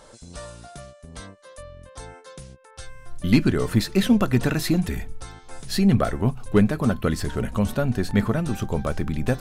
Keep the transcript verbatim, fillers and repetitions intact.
LibreOffice es un paquete reciente. Sin embargo, cuenta con actualizaciones constantes, mejorando su compatibilidad